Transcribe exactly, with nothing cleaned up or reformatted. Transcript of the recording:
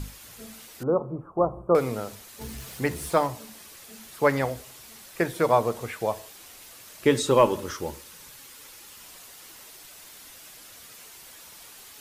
L'heure du choix sonne. Médecins, soignants, quel sera votre choix? Quel sera votre choix?